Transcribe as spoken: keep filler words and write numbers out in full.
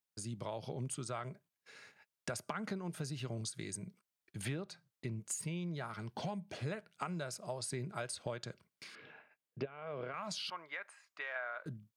sie brauche, um zu sagen, das Banken- und Versicherungswesen wird in zehn Jahren komplett anders aussehen als heute. Da rast schon jetzt der